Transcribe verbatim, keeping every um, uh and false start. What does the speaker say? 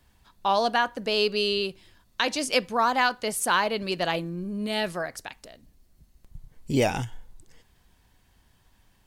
all about the baby. I just, it brought out this side in me that I never expected. Yeah.